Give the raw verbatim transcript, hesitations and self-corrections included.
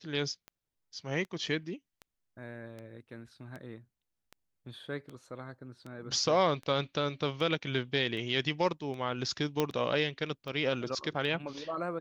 اللي اس- اسمها ايه الكوتشيات دي؟ آه كان اسمها ايه؟ مش فاكر الصراحة كان اسمها ايه بس بس. اه انت انت انت في بالك اللي في بالي، هي دي برضو مع السكيت بورد او ايا كانت الطريقه اللي اللي هو تسكيت عليها. هم بيقولوا عليها